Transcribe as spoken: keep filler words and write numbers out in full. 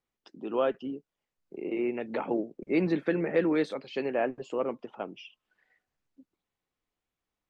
دلوقتي ينجحوه، ينزل فيلم حلو يسقط عشان العيال الصغيره ما بتفهمش.